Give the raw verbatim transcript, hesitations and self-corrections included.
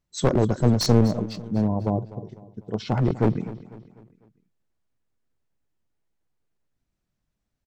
سواء لو دخلنا سينما أو شفنا مع بعض، بترشح لي فيلم إيه؟